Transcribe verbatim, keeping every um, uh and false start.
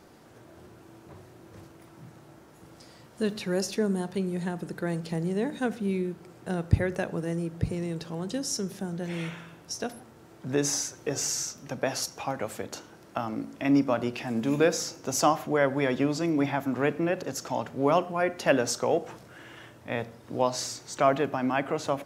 The terrestrial mapping you have of the Grand Canyon there, have you uh, paired that with any paleontologists and found any stuff? This is the best part of it. Um, anybody can do this. The software we are using, we haven't written it. It's called Worldwide Telescope. It was started by Microsoft